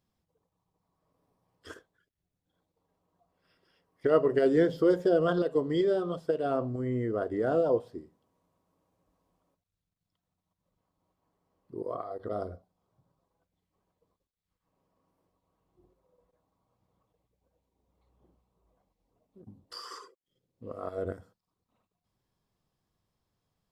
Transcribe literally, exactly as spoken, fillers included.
Claro, porque allí en Suecia además la comida no será muy variada, ¿o sí? Guau, claro. Madre.